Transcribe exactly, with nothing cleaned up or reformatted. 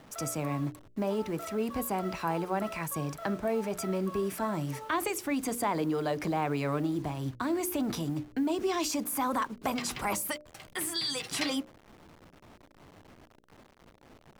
serum, made with three percent hyaluronic acid and provitamin B five. As it's free to sell in your local area on eBay, I was thinking, maybe I should sell that bench press that's literally